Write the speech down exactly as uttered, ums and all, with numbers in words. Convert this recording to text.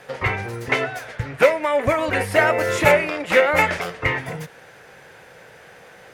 Though my world is ever changing,